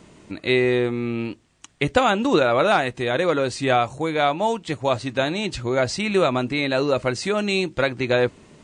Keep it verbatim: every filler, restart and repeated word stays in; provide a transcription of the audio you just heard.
Eh, estaba en duda, la verdad. Este, Arévalo decía, juega Mouche, juega Zitanich, juega Silva, mantiene la duda Falcioni, práctica de